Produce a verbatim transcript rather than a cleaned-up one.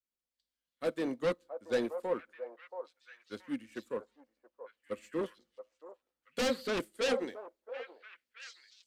hat den Gott sein Volk, das jüdische Volk, verstoßen. Das sei ferne